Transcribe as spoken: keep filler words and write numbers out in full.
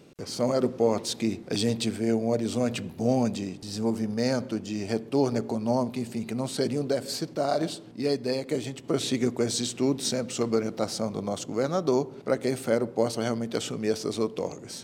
São aeroportos que a gente vê um horizonte bom de desenvolvimento, de retorno econômico, enfim, que não seriam deficitários, e a ideia é que a gente prossiga com esse estudo, sempre sob orientação do nosso governador, para que a Infraero possa realmente assumir essas outorgas.